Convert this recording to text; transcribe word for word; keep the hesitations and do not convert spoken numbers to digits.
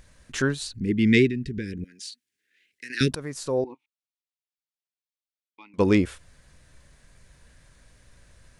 Truths may be made into bad ones, and out of a soul of unbelief.